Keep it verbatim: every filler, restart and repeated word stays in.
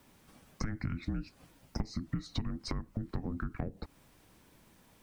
denke ich nicht, dass sie bis zu dem Zeitpunkt daran geglaubt haben.